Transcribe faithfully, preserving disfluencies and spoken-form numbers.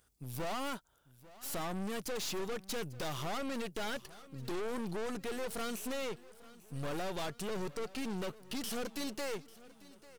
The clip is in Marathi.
वा, सामन्याच्या शेवटच्या दहा मिनिटात दोन गोल केले फ्रान्सने. मला वाटलं होतं की नक्कीच हरतील ते.